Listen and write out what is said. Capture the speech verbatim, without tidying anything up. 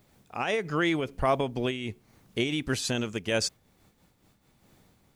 I agree with probably eighty percent of the guests.